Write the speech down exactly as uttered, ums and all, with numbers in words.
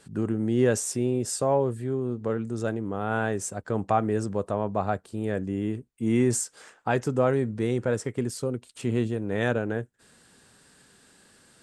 Dormir assim, só ouvir o barulho dos animais, acampar mesmo, botar uma barraquinha ali. Isso. Aí tu dorme bem, parece que é aquele sono que te regenera, né?